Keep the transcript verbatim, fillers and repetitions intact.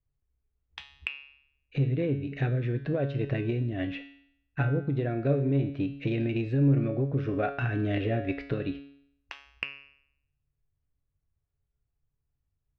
Ebiro ebi abajubi tibakireta byenyanja ahabw'okugira ngu gavumenti eyemereize omurimo gw'okujuba aha nyanja ya Victoria.